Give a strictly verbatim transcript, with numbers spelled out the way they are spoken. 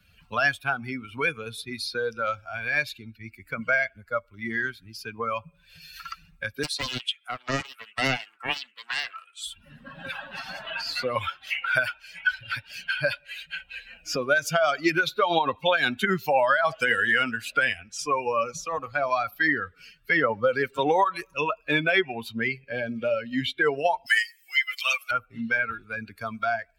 Last time he was with us, he said, uh, I asked him if he could come back in a couple of years, and he said, well, at this age, I'm not even buying green bananas. so, so that's how, you just don't want to plan too far out there, you understand. So uh, sort of how I fear, feel. But if the Lord enables me and uh, you still want me, we would love nothing better than to come back